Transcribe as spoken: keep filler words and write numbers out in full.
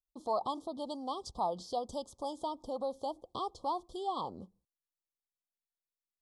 for Unforgiven Match Card show takes place October fifth at twelve p m